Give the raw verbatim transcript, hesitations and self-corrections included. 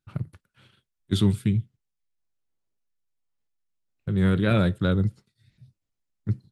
Ajá, es un fin. La línea delgada, claro.